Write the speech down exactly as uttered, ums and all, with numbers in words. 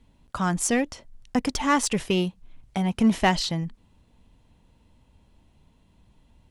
concert, a catastrophe, and a confession.